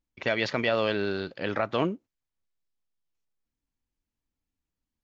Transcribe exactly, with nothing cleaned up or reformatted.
que habías cambiado el, el ratón.